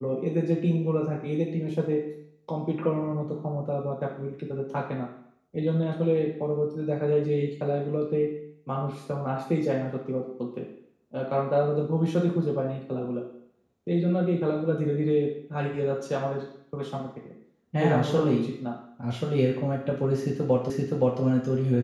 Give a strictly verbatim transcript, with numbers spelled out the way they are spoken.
এদের যে টিমগুলো থাকে এদের টিমের সাথে কম্পিট করানোর মতো ক্ষমতা বা ক্যাপাবিলিটি তাদের থাকে না। এই জন্য আসলে পরবর্তীতে দেখা যায় যে এই খেলাগুলোতে মানুষ তেমন আসতেই চায় না সত্যি কথা বলতে, কারণ তারা তাদের ভবিষ্যতে খুঁজে পায়নি এই খেলাগুলো। এই জন্য আর কি এই খেলাগুলো ধীরে ধীরে হারিয়ে যাচ্ছে আমাদের চোখের সামনে থেকে, হ্যাঁ যেটা আমার আসলেই উচিত না। আসলে এরকম একটা পরিস্থিতি বর্তমানে তৈরি হয়েছে।